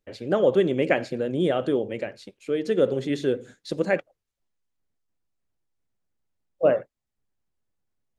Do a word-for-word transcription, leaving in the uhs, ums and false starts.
情，当我对你没感情了，你也要对我没感情，所以这个东西是是不太对。